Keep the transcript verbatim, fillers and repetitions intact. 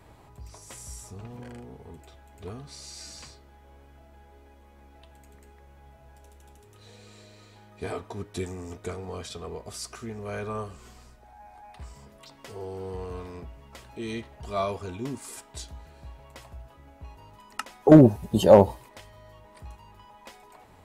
So, und das. Ja gut, den Gang mache ich dann aber offscreen weiter. Und ich brauche Luft. Oh, ich auch.